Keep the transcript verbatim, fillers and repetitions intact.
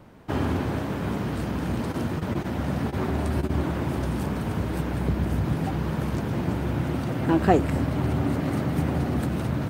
看一看。